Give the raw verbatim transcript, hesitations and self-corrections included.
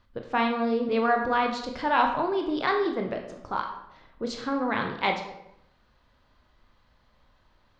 But finally they were obliged to cut off only the uneven bits of cloth which hung around the edges.